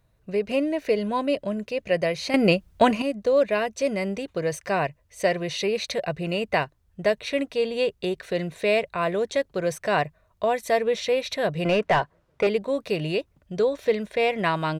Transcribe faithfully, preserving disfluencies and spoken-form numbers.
विभिन्न फिल्मों में उनके प्रदर्शन ने उन्हें दो राज्य नंदी पुरस्कार, सर्वश्रेष्ठ अभिनेता, दक्षिण के लिए एक फिल्मफेयर आलोचक पुरस्कार और सर्वश्रेष्ठ अभिनेता, तेलुगु के लिए दो फिल्मफेयर नामांकन